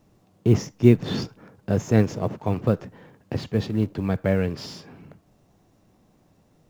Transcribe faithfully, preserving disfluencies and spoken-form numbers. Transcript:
It gives a sense of comfort, especially to my parents.